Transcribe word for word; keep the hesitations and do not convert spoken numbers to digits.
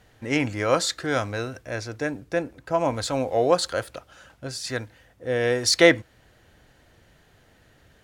egentlig også kører med. Altså, den, den kommer med sådan nogle overskrifter, og så siger den, øh, skab